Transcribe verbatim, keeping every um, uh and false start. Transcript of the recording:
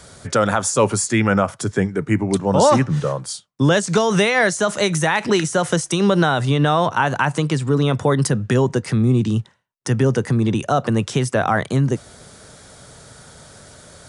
don't have self-esteem enough to think that people would want to oh, see them dance. Let's go there. Self, exactly. Self-esteem enough, you know? I, I think it's really important to build the community, to build the community up, and the kids that are in the